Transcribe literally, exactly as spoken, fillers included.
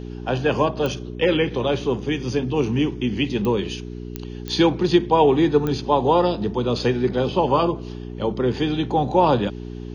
as derrotas eleitorais sofridas em dois mil e vinte e dois. Seu principal líder municipal agora, depois da saída de Clécio Salvaro, é o prefeito de Concórdia,